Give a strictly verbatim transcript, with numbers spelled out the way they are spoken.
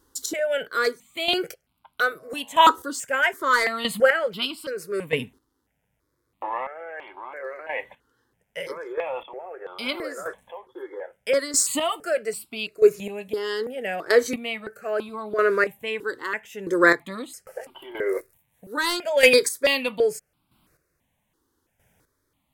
too, and I think um, we talked for Skyfire as well, Jason's movie. Right, right, right. It, oh, yeah, that's a while ago. It is, nice to talk to you again. It is so good to speak with you again. You know, as you may recall, you are one of my favorite action directors. Thank you. Wrangling Expendables